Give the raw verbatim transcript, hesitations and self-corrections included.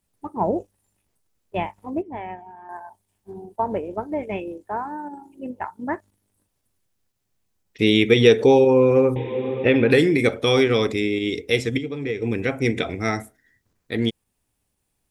mất ngủ. Dạ, không biết là ừ, con bị vấn đề này có nghiêm trọng không bác? Thì bây giờ cô em đã đến đi gặp tôi rồi thì em sẽ biết vấn đề của mình rất nghiêm trọng ha.